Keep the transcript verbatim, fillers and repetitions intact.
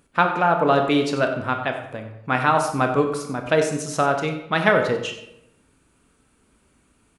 How glad will I be to let them have everything, my house, my books, my place in society, my heritage.